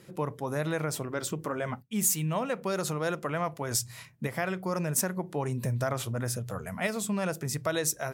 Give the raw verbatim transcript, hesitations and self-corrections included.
por poderle resolver su problema. Y si no le puede resolver el problema, pues dejar el cuero en el cerco por intentar resolver ese problema. Eso es una de las principales